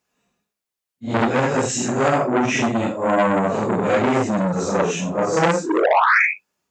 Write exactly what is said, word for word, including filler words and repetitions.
И это всегда очень э, такой болезненный достаточно процесс.